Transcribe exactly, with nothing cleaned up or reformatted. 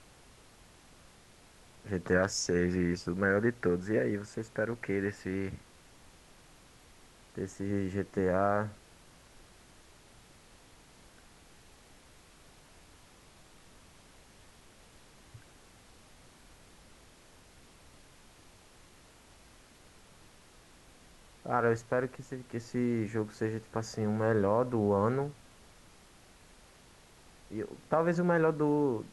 G T A seis, isso, o melhor de todos. E aí, você espera o que desse, desse G T A? Cara, eu espero que esse, que esse jogo seja, tipo assim, o melhor do ano. E eu- talvez o melhor do,